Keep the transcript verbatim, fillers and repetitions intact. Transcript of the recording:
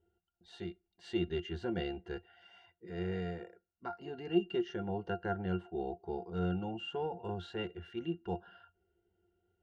Sì, sì, decisamente. Eh, ma io direi che c'è molta carne al fuoco. Eh, non so eh, se Filippo